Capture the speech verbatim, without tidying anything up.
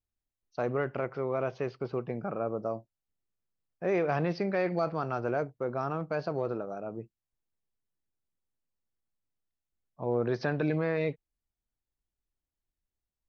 Cyber truck वगैरह से इसको शूटिंग कर रहा है, बताओ। अरे हनी सिंह का एक बात मानना चला, गाना में पैसा बहुत लगा रहा अभी। और रिसेंटली में एक,